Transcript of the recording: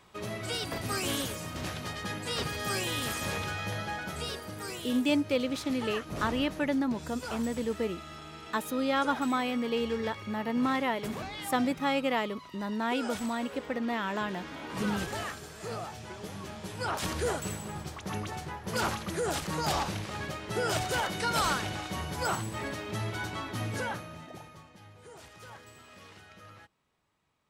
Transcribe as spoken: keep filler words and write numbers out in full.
Indian ടെലിവിഷനിലെ അറിയപ്പെടുന്ന മുഖം എന്നതിലുപരി അസൂയാവഹമായ നിലയിലുള്ള നടന്മാരാലും സംവിധായകരാലും നന്നായി ബഹുമാനിക്കപ്പെടുന്ന ആളാണ് വിനീത്.